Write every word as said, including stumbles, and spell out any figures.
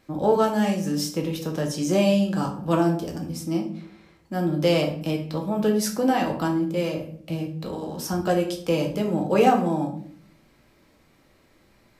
オーガナイズしてる人たち全員がボランティアなんですね。なので、えっと、本当に少ないお金で、えっと、参加できて、でも親も